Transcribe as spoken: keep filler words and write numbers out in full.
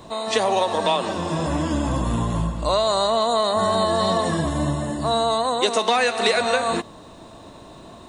شهر رمضان يتضايق لأنه